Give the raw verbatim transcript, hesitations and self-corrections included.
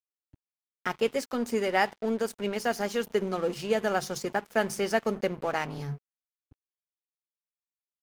Aquest és considerat un dels primers assajos d'etnologia de la societat francesa contemporània.